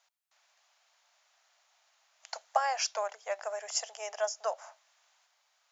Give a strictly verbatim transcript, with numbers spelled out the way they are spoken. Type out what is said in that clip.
тупая что ли я говорю сергей дроздов